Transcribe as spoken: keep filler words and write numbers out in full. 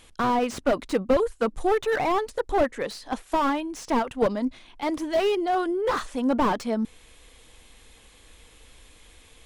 I spoke to both the porter and the portress, a fine, stout woman, and they know nothing about him.